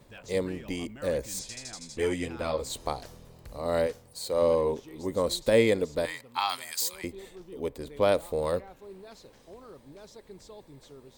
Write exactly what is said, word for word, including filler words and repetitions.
M D S, Million Dollar Spot. All right, so we're going to stay in the Bay, obviously, with this platform.